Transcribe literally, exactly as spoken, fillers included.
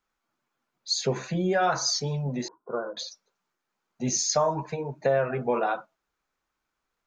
Sophia seemed distressed; did something terrible happen?